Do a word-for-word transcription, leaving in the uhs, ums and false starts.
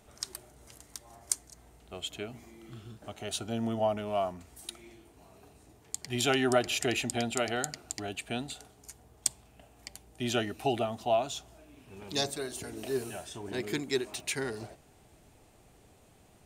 Those two. Mm-hmm. Okay, so then we want to, um, these are your registration pins right here, reg pins. These are your pull down claws. That's what I was trying to do. Yeah, so we I couldn't get it to turn.